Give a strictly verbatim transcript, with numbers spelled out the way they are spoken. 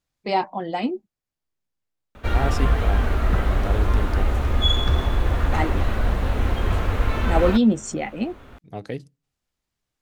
vea online. Ah, sí, para contar el tiempo. Vale, la voy a iniciar, ¿eh? Ok.